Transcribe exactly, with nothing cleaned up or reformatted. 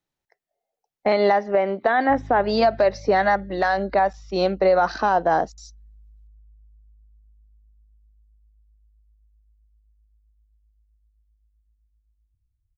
En las ventanas había persianas blancas siempre bajadas.